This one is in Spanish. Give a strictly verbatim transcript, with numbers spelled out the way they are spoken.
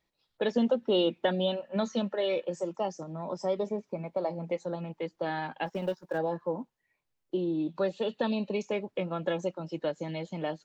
pero siento que también no siempre es el caso, ¿no? O sea, hay veces que neta la gente solamente está haciendo su trabajo y pues es también triste encontrarse con situaciones en las